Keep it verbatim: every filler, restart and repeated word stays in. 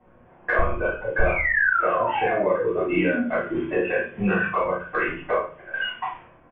Cal destacar que el seu arrodonida existeixen unes coves prehistòriques.